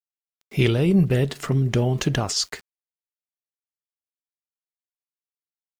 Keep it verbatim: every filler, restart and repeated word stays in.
He lay in bed from dawn to dusk.